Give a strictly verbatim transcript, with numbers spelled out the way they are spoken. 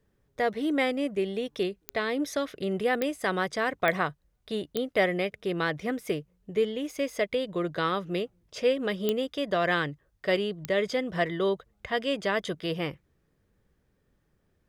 तभी मैंने दिल्ली के टाइम्स ऑफ़ इंडिया में समाचार पढ़ा, कि ईंटरनेट के माध्यम से, दिल्ली से सटे गुड़गाँव में, छह महीने के दौरान, करीब दर्जन भर लोग ठगे जा चुके हैं.